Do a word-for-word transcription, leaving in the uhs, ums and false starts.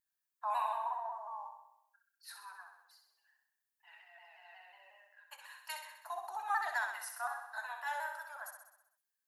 ああ、そうなんですね。へえ。で、高校までなんですか？あの大学では